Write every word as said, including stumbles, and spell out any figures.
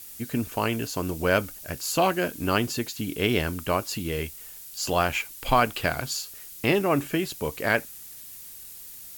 You can find us on the web at saga nine sixty a m dot c a slash podcasts and on Facebook at